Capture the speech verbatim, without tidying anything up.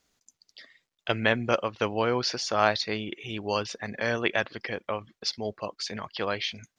A member of the Royal Society, he was an early advocate of smallpox inoculation.